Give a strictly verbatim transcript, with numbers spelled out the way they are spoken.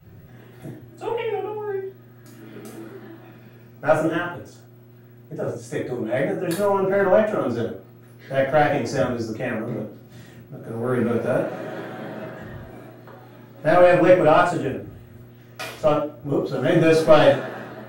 It's okay, don't worry. Nothing happens. It doesn't stick to a magnet. There's no unpaired electrons in it. That cracking sound is the camera, but I'm not going to worry about that. Now we have liquid oxygen. So, whoops, I made this by